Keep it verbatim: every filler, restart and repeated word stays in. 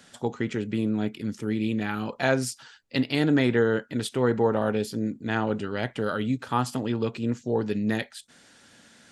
creatures being like in three D now. As an animator and a storyboard artist and now a director, are you constantly looking for the next